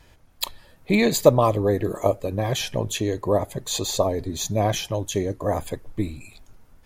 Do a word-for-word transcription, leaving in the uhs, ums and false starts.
He is the moderator of the National Geographic Society's National Geographic Bee.